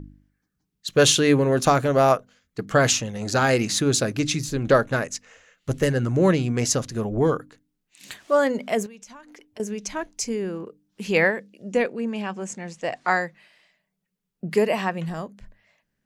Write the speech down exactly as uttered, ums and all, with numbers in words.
especially when we're talking about depression, anxiety, suicide, get you through some dark nights. But then in the morning, you may still have to go to work. Well, and as we talk, as we talk to here, there, we may have listeners that are good at having hope.